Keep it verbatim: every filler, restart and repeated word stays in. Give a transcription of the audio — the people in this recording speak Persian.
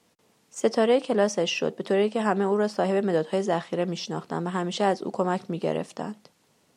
ستارهی کلاسش شد، به طوری که همه او را صاحب مدادهای ذخیره میشناختند و همیشه از او کمک میگرفتند.